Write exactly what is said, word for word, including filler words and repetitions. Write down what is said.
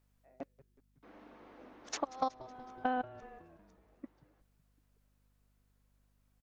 For